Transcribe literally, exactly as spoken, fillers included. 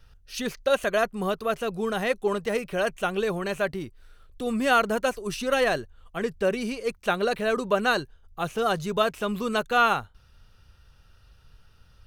शिस्त सगळ्यात महत्त्वाचा गुण आहे कोणत्याही खेळात चांगले होण्यासाठी. तुम्ही अर्धा तास उशिरा याल आणि तरीही एक चांगला खेळाडू बनाल असं अजिबात समजू नका.